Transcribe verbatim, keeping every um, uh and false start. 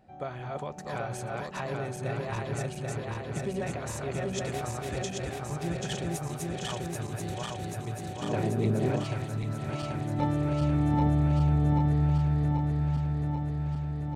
Bei Podcast, heile Serie, heile Serie, ich bin der Gast, ich bin Stefan, ich bin Stefan, und wir unterstützen Sie mit Hauptsache, deine Inhalte.